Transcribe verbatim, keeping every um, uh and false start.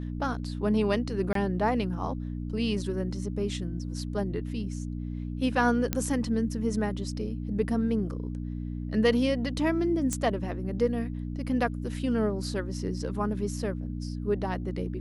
But when he went to the grand dining hall, pleased with anticipations of a splendid feast, he found that the sentiments of his Majesty had become mingled, and that he had determined, instead of having a dinner, to conduct the funeral services of one of his servants who had died the day before.